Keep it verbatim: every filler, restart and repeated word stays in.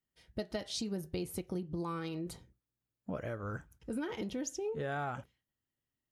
but that she was basically blind. Whatever. Isn't that interesting? Yeah.